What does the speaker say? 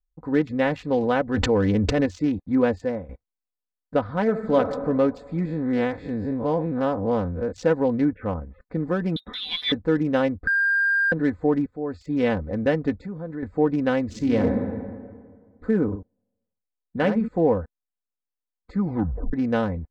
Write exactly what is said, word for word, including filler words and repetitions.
Oak Ridge National Laboratory in Tennessee, U S A. The higher flux promotes fusion reactions involving not one but several neutrons, converting thirty-nine to one hundred forty-four centimeters and then to two hundred forty-nine centimeters. P U ninety-four, two hundred thirty-nine.